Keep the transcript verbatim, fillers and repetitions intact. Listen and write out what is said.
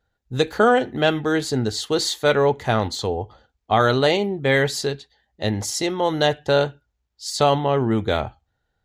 The current members in the Swiss Federal Council are Alain Berset and Simonetta Sommaruga.